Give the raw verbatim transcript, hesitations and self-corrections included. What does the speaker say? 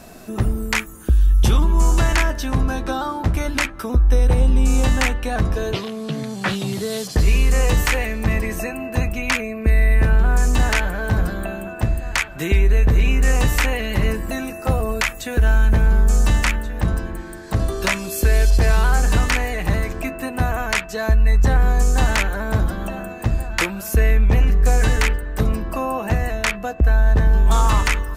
झूमूं मैं नाचूं मैं गाऊं के लिखूं तेरे लिए मैं क्या करूं। धीरे धीरे से मेरी जिंदगी में आना, धीरे धीरे से दिल को चुराना। तुमसे प्यार हमें है कितना जाने जाना, तुमसे मिलकर तुमको है बताना।